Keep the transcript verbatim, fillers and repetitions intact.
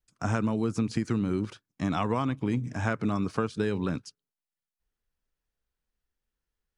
I had my wisdom teeth removed, and ironically, it happened on the first day of Lent.